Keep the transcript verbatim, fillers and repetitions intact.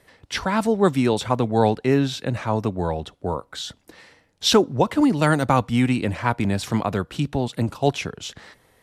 Travel reveals how the world is and how the world works. So what can we learn about beauty and happiness from other peoples and cultures?